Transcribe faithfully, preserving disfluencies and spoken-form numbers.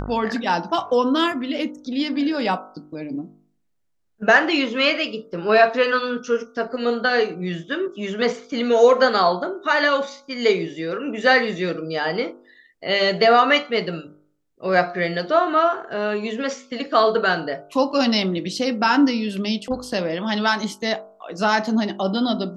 sporcu geldi falan. Onlar bile etkileyebiliyor yaptıklarını. Ben de yüzmeye de gittim. Oyak Renault'un çocuk takımında yüzdüm. Yüzme stilimi oradan aldım. Hala o stille yüzüyorum. Güzel yüzüyorum yani. Ee, devam etmedim Oyak Renault'da ama e, yüzme stili kaldı bende. Çok önemli bir şey. Ben de yüzmeyi çok severim. Hani ben işte zaten hani Adana'da